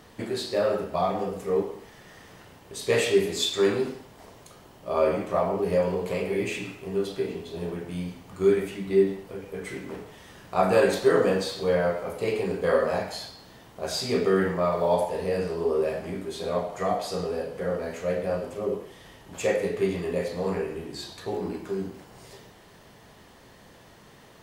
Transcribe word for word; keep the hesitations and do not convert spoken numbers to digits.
Mucus down at the bottom of the throat, especially if it's stringy, uh, you probably have a little canker issue in those pigeons, and it would be good if you did a, a treatment. I've done experiments where I've taken the Baramax, I see a bird in my loft that has a little of that mucus, and I'll drop some of that Baramax right down the throat and check that pigeon the next morning, and it is totally clean.